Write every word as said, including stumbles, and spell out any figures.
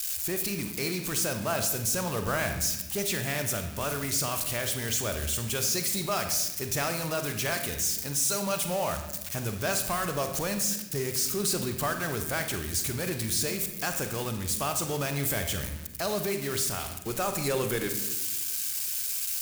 fifty to eighty percent less than similar brands. Get your hands on buttery soft cashmere sweaters from just sixty bucks, Italian leather jackets, and so much more. And the best part about Quince, they exclusively partner with factories committed to safe, ethical, and responsible manufacturing. Elevate your style without the elevated